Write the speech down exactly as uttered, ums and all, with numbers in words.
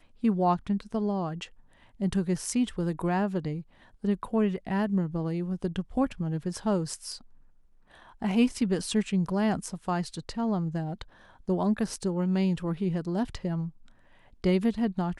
He walked into the lodge, and took his seat with a gravity that accorded admirably with the deportment of his hosts. A hasty but searching glance sufficed to tell him that, though Uncas still remained where he had left him, David had not